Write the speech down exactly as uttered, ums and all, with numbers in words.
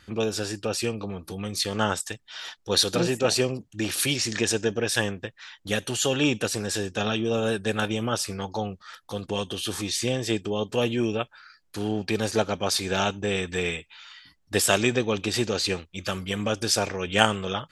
ejemplo, de esa situación como tú mencionaste, pues otra Exacto. situación difícil que se te presente, ya tú solita, sin necesitar la ayuda de, de nadie más, sino con, con tu autosuficiencia y tu autoayuda, tú tienes la capacidad de, de, de salir de cualquier situación y también vas desarrollándola